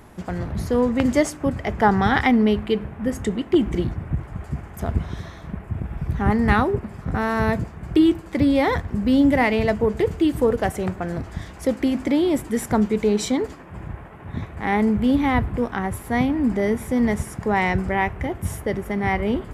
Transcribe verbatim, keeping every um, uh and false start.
So we'll just put a comma and make it this to be T three. Sorry. And now uh, T three being array la potu T four ku assign pannum. So T three is this computation and we have to assign this in a square brackets, that is an array.